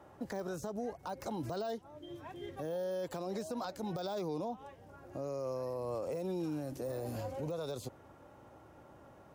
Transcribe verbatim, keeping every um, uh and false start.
ከህብረተሰቡ አቅም በላይ ከመንግስትም አቅም በላይ ሆኖ ይሄን ጉዳት አደረሰ